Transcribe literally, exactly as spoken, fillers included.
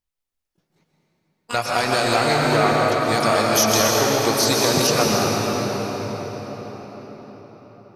Nach einer langen Jagd wäre eine Stärkung doch sicherlich angenehm.